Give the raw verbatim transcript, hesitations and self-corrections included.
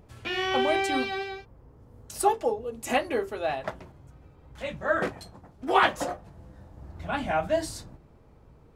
I'm way too supple and tender for that. Hey, Bird. What? Can I have this?